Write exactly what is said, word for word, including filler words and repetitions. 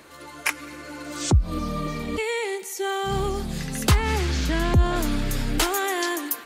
It's so